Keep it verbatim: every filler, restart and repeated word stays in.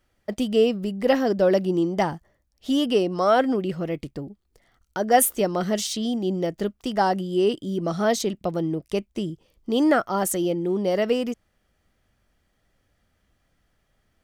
ಮಾತಿಗೆ ವಿಗ್ರಹದೊಳಗಿನಿಂದ ಹೀಗೆ ಮಾರ್ನುಡಿ ಹೊರಟಿತು ಅಗಸ್ತ್ಯ ಮಹರ್ಷಿ ನಿನ್ನ ತೃಪ್ತಿಗಾಗಿಯೇ ಈ ಮಹಾಶಿಲ್ಪವನ್ನು ಕೆತ್ತಿ ನಿನ್ನ ಆಸೆಯನ್ನು ನೆರವೇರಿಸಿದ